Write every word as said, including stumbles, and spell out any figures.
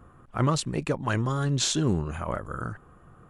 I must make up my mind soon, however.